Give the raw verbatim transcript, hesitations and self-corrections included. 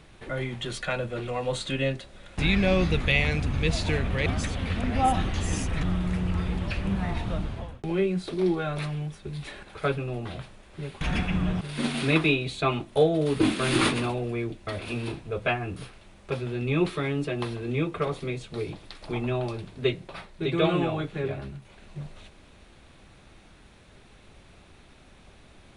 Are you just kind of a normal student? Do you know the band Mister Grace? 我 school where normal students. Quite normal. Maybe some old friends know we are in the band, but the new friends and the new classmates we we know they they, they don't, don't know, know we play yeah. band.